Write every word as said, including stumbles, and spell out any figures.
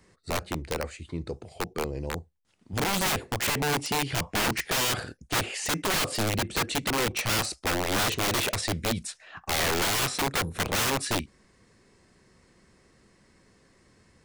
Zatím teda všichni to pochopili, no. V různých učebnicích a poučkách těch situací, kdy přepřítomný čas použiješ, najdeš asi víc, ale já jsem to v rámci